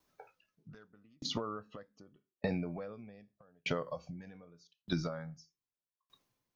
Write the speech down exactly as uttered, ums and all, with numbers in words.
Their beliefs were reflected in the well-made furniture of minimalist designs.